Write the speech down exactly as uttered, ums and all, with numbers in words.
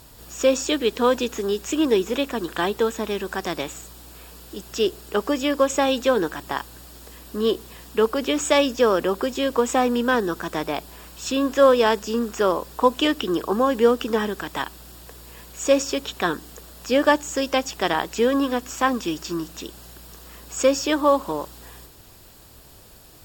接種日当日に次のいずれかに該当される方です。いち、ろくじゅうごさい以上の方。に、ろくじゅっさい以上ろくじゅうごさい未満の方で、心臓や腎臓、呼吸器に重い病気のある方。接種期間、じゅうがつついたちからじゅうにがつさんじゅういちにち。接種方法、